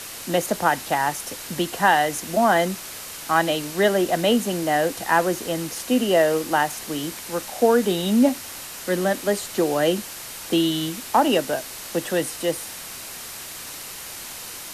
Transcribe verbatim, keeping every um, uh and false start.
missed a podcast because, one, on a really amazing note, I was in studio last week recording Relentless Joy, the audiobook, which was just